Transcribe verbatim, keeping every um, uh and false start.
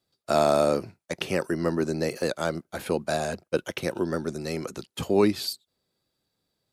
Uh, I can't remember the name. I'm I feel bad, but I can't remember the name of the toy